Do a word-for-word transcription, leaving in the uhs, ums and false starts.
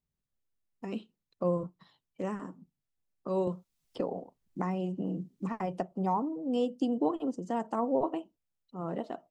Đấy. Ừ, thế là ừ kiểu bài bài tập nhóm nghe teamwork nhưng mà thực ra là tao work ấy. Trời đất ạ.